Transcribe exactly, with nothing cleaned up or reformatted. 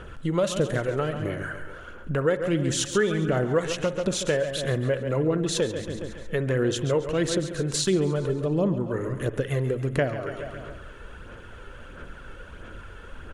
You must have had a nightmare. Directly you screamed, I rushed up the steps and met no one descending, and there is no place of concealment in the lumber room at the end of the gallery.